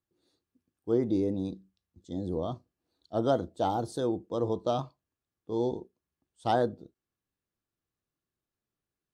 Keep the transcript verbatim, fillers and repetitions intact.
कोई D A नहीं change हुआ। अगर चार से ऊपर होता तो शायद